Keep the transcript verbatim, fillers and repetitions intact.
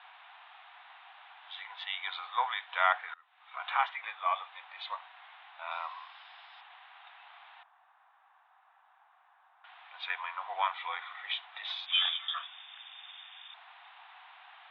As you can see, it gives us a lovely dark, fantastic little olive mint, this one. Um, I'd say my number one fly for fishing this.